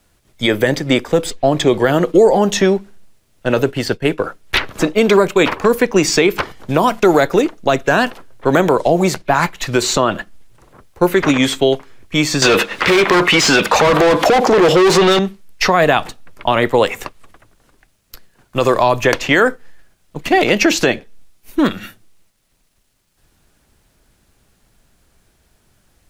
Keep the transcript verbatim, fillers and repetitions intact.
the event of the eclipse onto a ground or onto another piece of paper. It's an indirect way, perfectly safe, not directly like that. Remember, always back to the sun. Perfectly useful. Pieces of paper, pieces of cardboard, poke little holes in them. Try it out on April eighth. Another object here. Okay, interesting. Hmm.